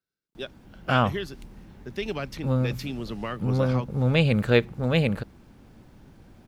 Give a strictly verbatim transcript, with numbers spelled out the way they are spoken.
Yeah. อ้าว Here's the thing about team. That team was remarkable. มึง how มึงไม่เห็นเคยมึงไม่เห็น